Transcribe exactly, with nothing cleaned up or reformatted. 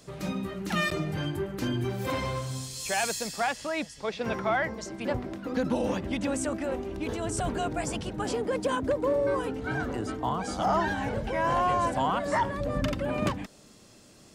Travis and Presley pushing the cart. Just feet up. Good boy. You're doing so good. You're doing so good, Presley. Keep pushing. Good job. Good boy. That is awesome. Oh, my God. That is awesome.